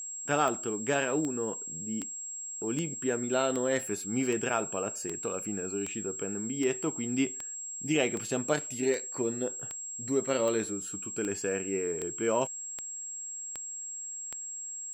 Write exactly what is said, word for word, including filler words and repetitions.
Tra l'altro gara uno di Olimpia Milano Efes mi vedrà al palazzetto, alla fine sono riuscito a prendere un biglietto, quindi direi che possiamo partire con due parole su, su tutte le serie playoff.